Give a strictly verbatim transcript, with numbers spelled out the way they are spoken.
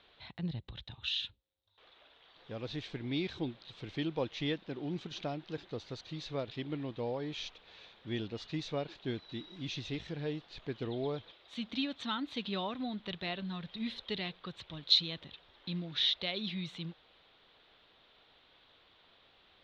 eine Reportage. Ja, das ist für mich und für viele Baldschiedner unverständlich, dass das Kieswerk immer noch da ist, weil das Kieswerk dort unsere Sicherheit bedroht. Seit dreiundzwanzig Jahren wohnt der Bernhard Üfteregger zu Baldschieder, im Steinhaus im